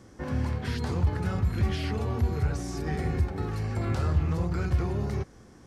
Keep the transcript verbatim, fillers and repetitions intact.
Что к нам пришел рассвет намного дольше.